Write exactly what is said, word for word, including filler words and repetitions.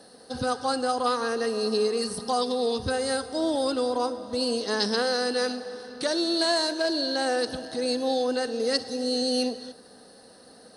فقدر عليه رزقه فيقول ربي أهانن كلا بل لا تكرمون اليتيم